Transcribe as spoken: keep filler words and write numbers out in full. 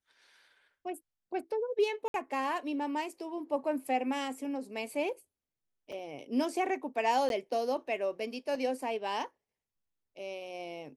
Pues, pues todo bien por acá. Mi mamá estuvo un poco enferma hace unos meses. Eh, no se ha recuperado del todo, pero bendito Dios, ahí va. Eh,